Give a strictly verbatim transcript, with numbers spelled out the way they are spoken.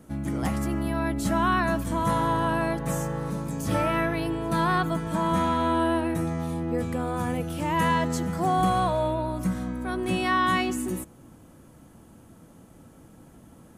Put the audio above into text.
Collecting your jar of hearts, tearing love apart. You're gonna catch a cold from the ice and